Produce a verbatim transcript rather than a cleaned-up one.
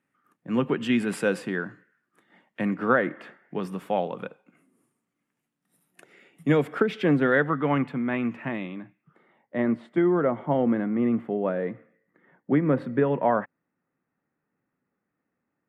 And look what Jesus says here. And great was the fall of it. You know, if Christians are ever going to maintain and steward a home in a meaningful way, we must build our